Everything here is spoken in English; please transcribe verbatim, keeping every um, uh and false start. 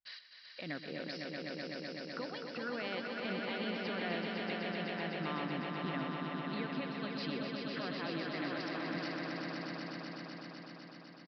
interviews. Going through it in any sort of, as a mom, you know, your kids look to you for how you're going to respond.